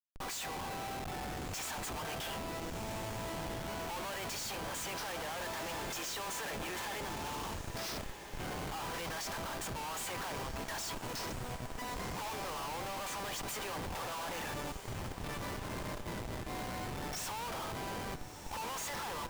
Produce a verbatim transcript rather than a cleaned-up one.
自殺もできん。己自身が世界であるために自傷すら許されないのだ。溢れ出した渇望は世界を満たし、今度は己がその質量にとらわれる。そうだ、この世界は